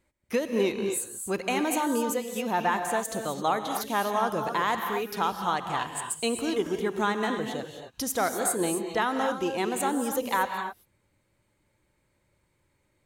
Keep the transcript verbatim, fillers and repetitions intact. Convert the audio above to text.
Good news! With Amazon Music, you have access to the largest catalog of ad-free top podcasts, included with your Prime membership. To start listening, download the Amazon Music app